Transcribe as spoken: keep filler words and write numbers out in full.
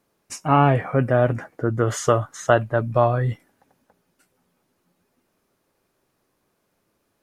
"Aye, who dared to do so?" said the boy.